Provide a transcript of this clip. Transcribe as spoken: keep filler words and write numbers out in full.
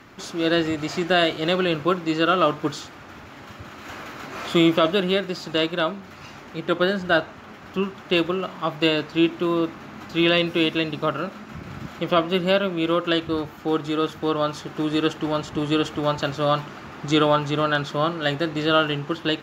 whereas this is the enable input. These are all outputs. So if you observe here this diagram, it represents the truth table of the three to three line to eight line decoder. If you observe here, we wrote like uh, four zeros, four ones, two zeros, two ones, two zeros, two ones, and so on, zero one, zero one, and so on, like that. These are all inputs like